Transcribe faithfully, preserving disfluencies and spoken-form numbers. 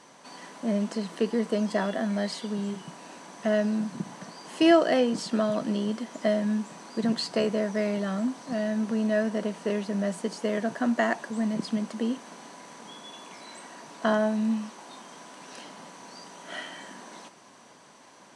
and to figure things out unless we um, feel a small need. Um, we don't stay there very long. Um, we know that if there's a message there, it'll come back when it's meant to be. Um,